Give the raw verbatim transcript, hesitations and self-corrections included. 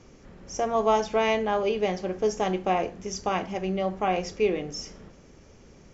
some of us ran our events for the first time despite having no prior experience